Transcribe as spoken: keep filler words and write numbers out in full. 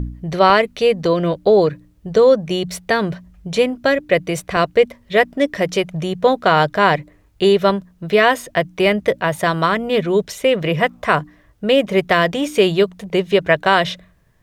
द्वार के दोनों ओर, दो दीपस्तंभ, जिन पर प्रतिस्थापित रत्नखचित दीपों का आकार, एवं व्यास अत्यंत असामान्य रूप से वृहत था, में धृतादि से युक्त दिव्य प्रकाश,